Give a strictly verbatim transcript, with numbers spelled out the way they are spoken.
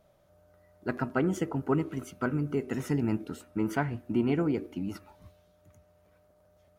La campaña se compone principalmente de tres elementos: mensaje, dinero y activismo.